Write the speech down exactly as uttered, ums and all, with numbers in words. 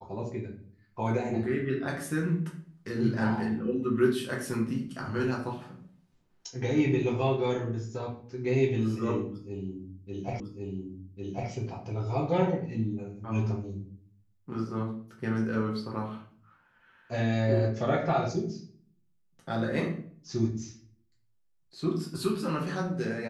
خلاص كده. هو ده انا. وجايب الاكسنت، الاولد بريتش اكسنت دي عاملها تحفه. جايب الغجر بالظبط، جايب ال ال بالظبط. ال الأك- ال- الاكسنت بتاعت الغجر اه البريطانيين. بالظبط، جامد قوي بصراحه. آه، و- اتفرجت على سوتس. على ايه؟ سوتس. سوتس. سوتس انا في حد